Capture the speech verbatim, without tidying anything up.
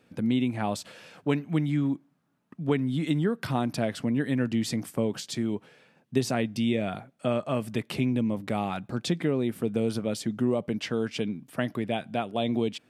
the Meeting House. When when you when you in your context, when you're introducing folks to this idea uh, of the kingdom of God, particularly for those of us who grew up in church, and frankly, that that language